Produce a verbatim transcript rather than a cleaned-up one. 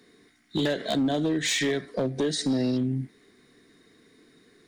Yet another ship of this name.